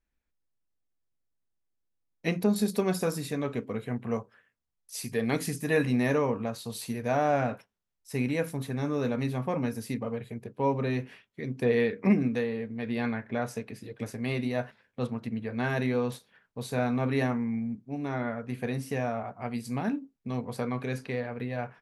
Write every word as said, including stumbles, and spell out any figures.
Entonces tú me estás diciendo que, por ejemplo, si de no existiera el dinero, la sociedad seguiría funcionando de la misma forma, es decir, va a haber gente pobre, gente de mediana clase, qué sé yo, clase media, los multimillonarios, o sea, no habría mm, una diferencia abismal, ¿no? O sea, ¿no crees que habría